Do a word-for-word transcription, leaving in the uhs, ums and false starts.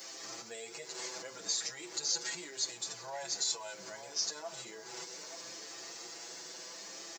make it. Remember, the street disappears into the horizon, so I'm bringing this down here.